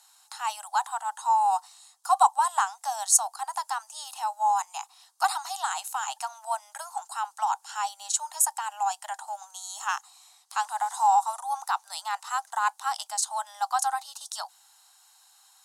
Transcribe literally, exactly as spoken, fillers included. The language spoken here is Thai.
ไทยหรือว่าททท.เขาบอกว่าหลังเกิดโศกนาฏกรรมที่อิตาลีเนี่ยก็ทำให้หลายฝ่ายกังวลเรื่องของความปลอดภัยในช่วงเทศกาลลอยกระทงนี้ค่ะทางททท.เขาร่วมกับหน่วยงานภาครัฐภาคเอกชนแล้วก็เจ้าหน้าที่ที่เกี่ยว